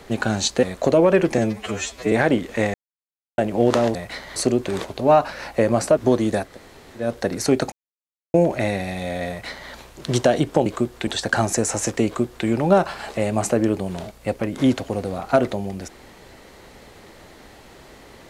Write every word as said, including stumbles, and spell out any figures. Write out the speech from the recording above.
に関してこだわれる点としてやはり、えー、にオーダーをするということは、えー、マスターボディであったり、であったりそういったことを、えー、ギター一本いくとして完成させていくというのが、えー、マスタービルドのやっぱりいいところではあると思うんです。